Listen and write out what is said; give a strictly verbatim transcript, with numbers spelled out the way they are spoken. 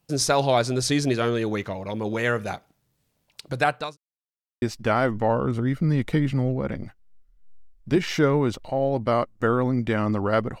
sell highs, and the season is only a week old. I'm aware of that. But that doesn't... dive bars or even the occasional wedding. This show is all about barreling down the rabbit